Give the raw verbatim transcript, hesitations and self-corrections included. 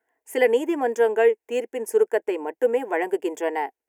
சில நீதிமன்றங்கள் தீர்ப்பின் சுருக்கத்தை மட்டுமே வழங்குகின்றன.